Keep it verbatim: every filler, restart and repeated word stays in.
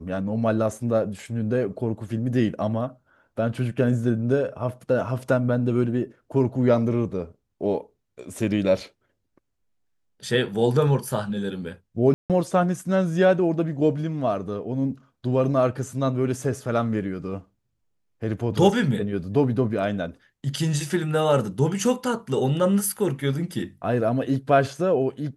Yani normalde aslında düşündüğünde korku filmi değil ama ben çocukken izlediğimde hafiften, hafiften bende böyle bir korku uyandırırdı o seriler. Şey, Voldemort sahneleri mi? Voldemort sahnesinden ziyade orada bir goblin vardı. Onun duvarın arkasından böyle ses falan veriyordu. Harry Potter'a Dobby mi? sesleniyordu. Dobby Dobby aynen. İkinci filmde vardı. Dobby çok tatlı. Ondan nasıl korkuyordun ki? Hayır ama ilk başta o ilk